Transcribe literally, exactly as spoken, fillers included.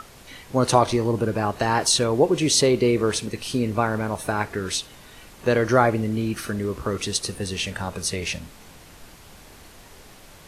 I want to talk to you a little bit about that. So what would you say, Dave, are some of the key environmental factors that are driving the need for new approaches to physician compensation?